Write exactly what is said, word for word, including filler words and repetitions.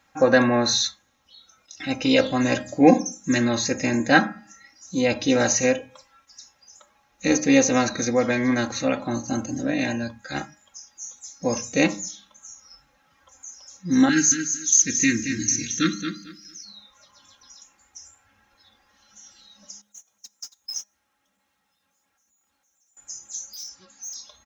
podemos aquí a poner Q menos setenta y aquí va a ser, esto ya sabemos que se vuelve en una sola constante, ¿no ve? A la K por T más setenta, ¿no es cierto?